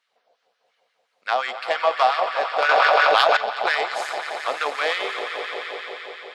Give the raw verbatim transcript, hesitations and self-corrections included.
Now it came about at the landing place on the way